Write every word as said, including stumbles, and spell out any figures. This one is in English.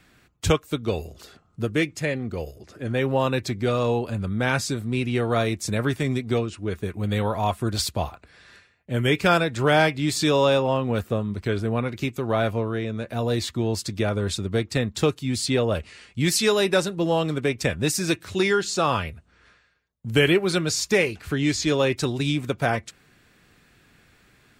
took the gold, the Big Ten gold, and they wanted to go and the massive media rights and everything that goes with it when they were offered a spot. And they kind of dragged U C L A along with them because they wanted to keep the rivalry and the L A schools together. So the Big Ten took U C L A. U C L A doesn't belong in the Big Ten. This is a clear sign that it was a mistake for U C L A to leave the Pac twelve.